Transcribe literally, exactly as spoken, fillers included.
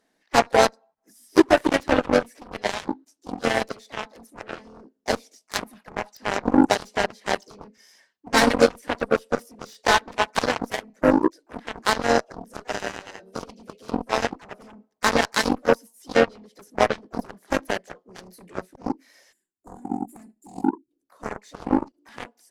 habe dort super viele tolle Mädels kennengelernt, die mir den Start ins Modeln echt einfach gemacht haben, weil ich dadurch halt eben meine Mädels hatte, wo ich wusste, wir starten gerade alle am selben Punkt und haben alle unsere Wege, die wir gehen wollen, aber wir haben alle ein großes Ziel, nämlich das Modeln unseren Vollzeitjob nehmen zu dürfen. Und Coaching hat